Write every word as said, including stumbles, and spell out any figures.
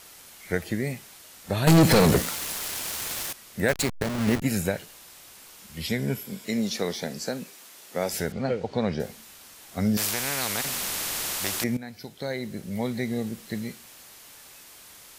rakibi daha iyi tanıdık. Gerçekten ne bizler. Düşünebiliyorsun, en iyi çalışan insan Galatasaray adına evet. Okan Hoca. Analizlerine rağmen beklediğinden çok daha iyi bir Molde gördük dedi.